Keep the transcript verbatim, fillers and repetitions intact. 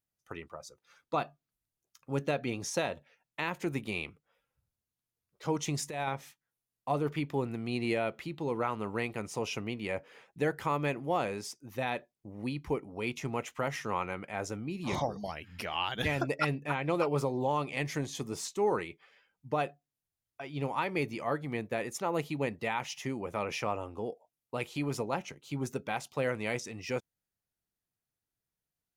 pretty impressive. But with that being said, after the game, coaching staff, other people in the media, people around the rink on social media, their comment was that we put way too much pressure on him as a media group. Oh my God. and, and and I know that was a long entrance to the story, but uh, you know, I made the argument that it's not like he went dash two without a shot on goal. Like, he was electric. He was the best player on the ice and just